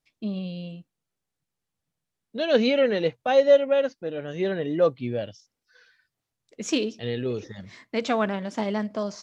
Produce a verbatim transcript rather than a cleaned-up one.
Y... No nos dieron el Spider-Verse, pero nos dieron el Loki-Verse. Sí. En el U C M. De hecho, bueno, en los adelantos